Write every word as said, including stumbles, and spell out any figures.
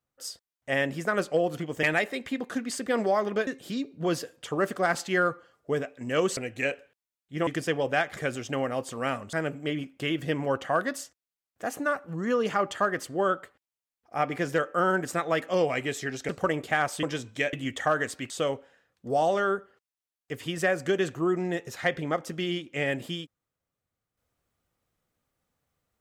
and he's not as old as people think. And I think people could be sleeping on Waugh a little bit. He was terrific last year with no son to get. You know, you could say, well, that because there's no one else around. Kind of maybe gave him more targets. That's not really how targets work uh, because they're earned. It's not like, oh, I guess you're just supporting cast, so you don't just get you targets. So Waller, if he's as good as Gruden is hyping him up to be, and he